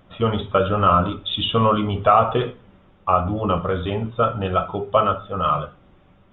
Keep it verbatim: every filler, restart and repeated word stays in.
Le competizioni stagionali si sono limitate ad una presenza nella Coppa nazionale.